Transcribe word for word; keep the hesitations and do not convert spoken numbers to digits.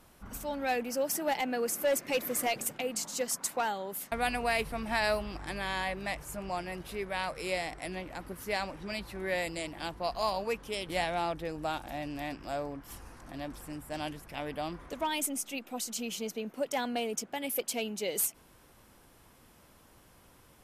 Thorne Road is also where Emma was first paid for sex, aged just twelve. I ran away from home and I met someone and she was out here and I could see how much money she was earning and I thought, oh, wicked, yeah, I'll do that, and then loads. And ever since then I just carried on. The rise in street prostitution is being put down mainly to benefit changers.